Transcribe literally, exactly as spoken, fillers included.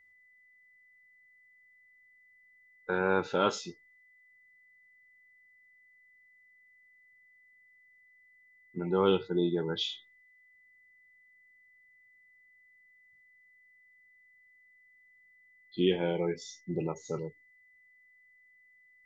آه في آسيا. من دول الخليج يا باشا. فيها يا ريس، الحمد لله على السلامة.